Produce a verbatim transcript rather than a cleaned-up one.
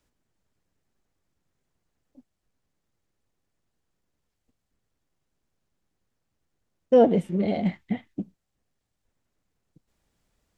そうですね。